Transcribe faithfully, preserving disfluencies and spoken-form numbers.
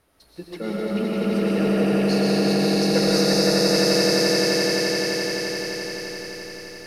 Determined.